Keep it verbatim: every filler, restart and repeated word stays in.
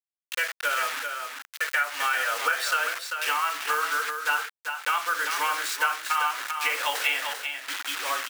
check um, um, check out my uh, website, john berger dot com, john berger drums dot com, J O N B E R